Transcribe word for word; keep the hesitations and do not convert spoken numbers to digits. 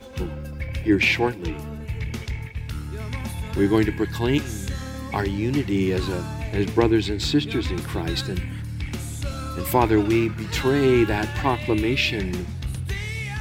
here shortly. We're going to proclaim our unity as a as brothers and sisters in Christ. And, and Father, we betray that proclamation